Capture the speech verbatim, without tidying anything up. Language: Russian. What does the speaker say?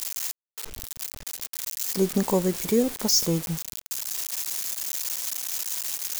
Ледниковый период последний.